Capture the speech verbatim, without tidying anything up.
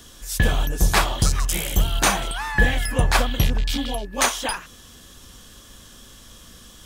Stunner sauce, candy bang. Dance flow coming to the two on one shot.